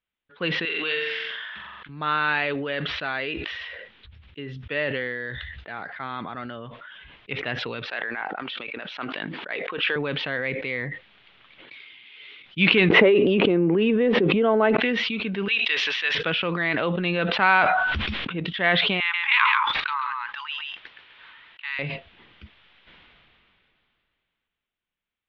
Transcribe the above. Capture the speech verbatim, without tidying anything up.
replace it with my website is better dot com. I don't know if that's a website or not. I'm just making up something, right? Put your website right there. You can take, you can leave this. If you don't like this, you can delete this. It says special grand opening up top. Hit the trash can. Pow, it's gone. Delete. Okay.